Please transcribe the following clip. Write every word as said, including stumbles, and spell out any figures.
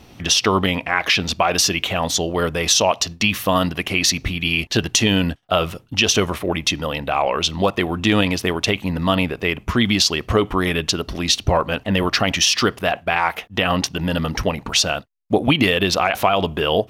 disturbing actions by the city council where they sought to defund the K C P D to the tune of just over forty-two million dollars. And what they were doing is they were taking the money that they had previously appropriated to the police department, and they were trying to strip that back down to the minimum twenty percent. What we did is I filed a bill